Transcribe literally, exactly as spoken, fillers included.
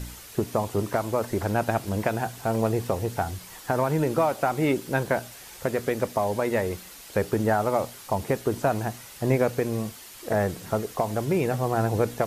จุดสองศูนย์กรัมก็สี่พันนัดนะครับเหมือนกันนะฮะทั้งวันที่สองที่สามทางวันที่หนึ่งก็ตามที่นั่นก็ก็จะเป็นกระเป๋าใบใหญ่ใส่ปืนยาวแล้วก็กล่องเคสปืนสั้นนะฮะอันนี้ก็เป็นกล่องดัมมี่นะประมาณนั้นผมก็จ